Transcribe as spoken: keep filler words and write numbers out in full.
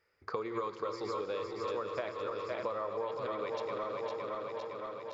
Cody Rhodes wrestles with a torn pec, but our world heavyweight champion.